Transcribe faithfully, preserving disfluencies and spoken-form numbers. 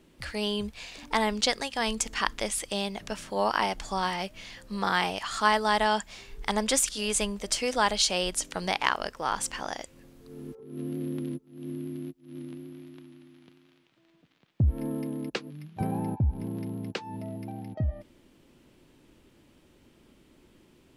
cream, and I'm gently going to pat this in before I apply my highlighter, and I'm just using the two lighter shades from the Hourglass palette.